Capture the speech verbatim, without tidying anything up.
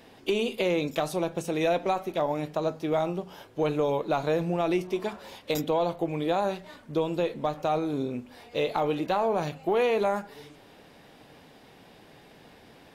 Y eh, en caso de la especialidad de plástica van a estar activando pues lo, las redes muralísticas en todas las comunidades donde va a estar eh, habilitado las escuelas.